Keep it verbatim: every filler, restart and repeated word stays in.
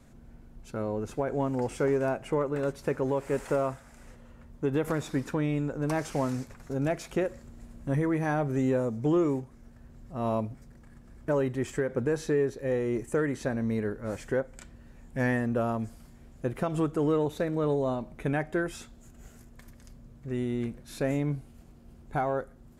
So this white one, we'll show you that shortly. Let's take a look at uh, the difference between the next one, the next kit. Now here we have the uh, blue um, L E D strip, but this is a thirty centimeter uh, strip, and um, it comes with the little same little um, connectors, the same power